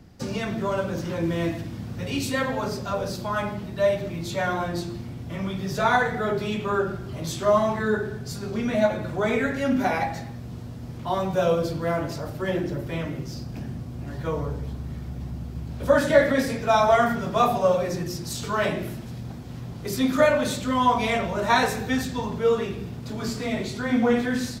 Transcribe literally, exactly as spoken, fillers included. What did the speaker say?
Him growing up as a young man, that each and every one of us find today to be a challenge, and we desire to grow deeper and stronger so that we may have a greater impact on those around us, our friends, our families, and our co-workers. The first characteristic that I learned from the buffalo is its strength. It's an incredibly strong animal. It has the physical ability to withstand extreme winters,